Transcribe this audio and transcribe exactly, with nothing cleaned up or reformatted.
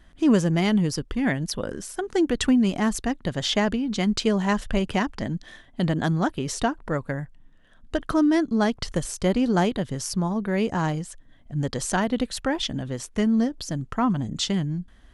He was a man whose appearance was something between the aspect of a shabby, genteel half-pay captain and an unlucky stockbroker. But Clement liked the steady light of his small gray eyes and the decided expression of his thin lips and prominent chin.